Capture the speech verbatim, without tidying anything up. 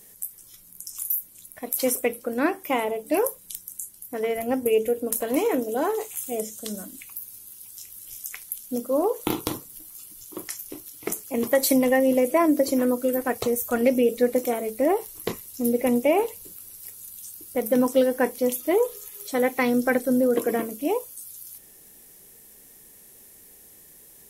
Cut చేసి పెట్టుకున్న carrot అదేవిధంగా బీట్రూట్ ముక్కల్ని అందులో వేసుకుందాం. మీకు ఎంత చిన్నగా వీలైతే అంత చిన్న ముక్కలుగా కట్ చేసుకోండి బీట్రూట్ క్యారెట్. ఎందుకంటే పెద్ద ముక్కలుగా కట్ చేస్తే చాలా టైం పడుతుంది ఉడకడానికి.